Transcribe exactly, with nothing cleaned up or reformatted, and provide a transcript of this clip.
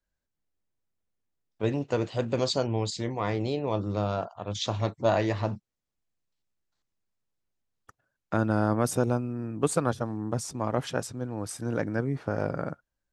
انت بتحب مثلا ممثلين معينين ولا ارشح لك بقى اي حد؟ انا مثلا، بص انا عشان بس ما اعرفش اسامي الممثلين الاجنبي، ف